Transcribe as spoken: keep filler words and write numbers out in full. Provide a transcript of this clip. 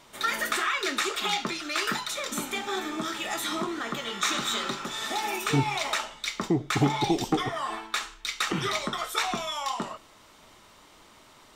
Eyes of diamonds, you can't beat me. Step up and walk your ass home like an Egyptian. Hey, yeah. Oh, uh, yo, that's all.